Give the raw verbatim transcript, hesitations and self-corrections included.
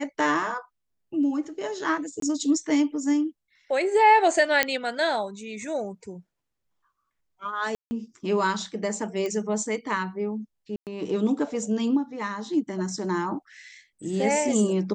tá muito viajada esses últimos tempos, hein? Pois é, você não anima, não, de ir junto? Ai, eu acho que dessa vez eu vou aceitar, viu? Que eu nunca fiz nenhuma viagem internacional e assim, Sério? eu tô